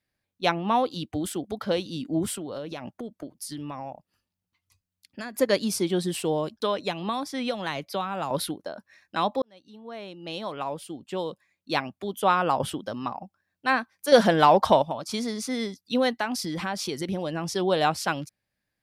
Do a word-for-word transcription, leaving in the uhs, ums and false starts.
养猫以捕鼠，不可以以无鼠而养不捕之猫。那这个意思就是说说养猫是用来抓老鼠的，然后不能因为没有老鼠就养不抓老鼠的猫。那这个很老口吼，其实是因为当时他写这篇文章是为了要上